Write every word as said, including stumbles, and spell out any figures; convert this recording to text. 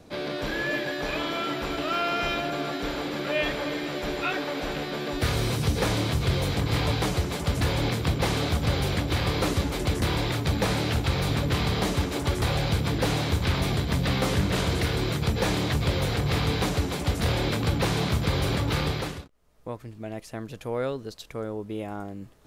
Welcome to my next hammer tutorial. This tutorial will be on